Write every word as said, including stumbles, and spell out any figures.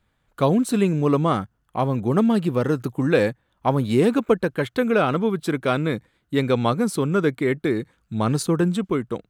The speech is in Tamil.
கவுன்சிலிங் மூலமா அவன் குணமாகி வர்றதுக்குள்ள அவன் ஏகப்பட்ட கஷ்டங்கள அனுபவிச்சிருக்கான்னு எங்க மகன் சொன்னத கேட்டு மனசொடைஞ்சு போயிட்டோம்.